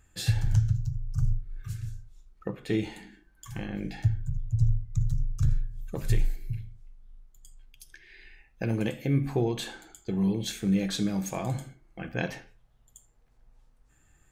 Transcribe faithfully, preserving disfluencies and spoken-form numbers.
property and property. Then I'm going to import the rules from the X M L file like that.